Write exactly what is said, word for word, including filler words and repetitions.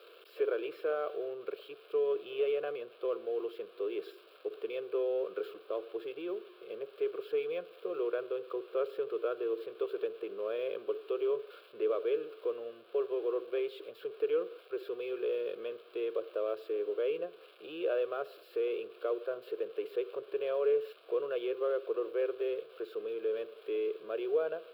se realiza un registro y allanamiento al módulo ciento diez, obteniendo resultados positivos en este procedimiento, logrando incautarse un total de doscientos setenta y nueve envoltorios de papel con un polvo de color beige en su interior, presumiblemente pasta base de cocaína, y además se incautan setenta y seis contenedores con una hierba de color verde, presumiblemente marihuana.